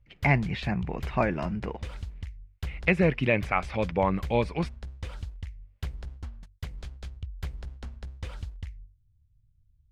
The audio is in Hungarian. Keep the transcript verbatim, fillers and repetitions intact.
enni sem volt hajlandó. ezerkilencszázhatban az oszt...